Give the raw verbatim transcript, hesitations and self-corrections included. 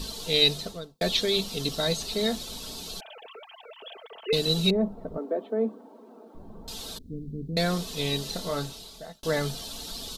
and tap on battery and device care. And in here, tap on battery. Then go down and tap on background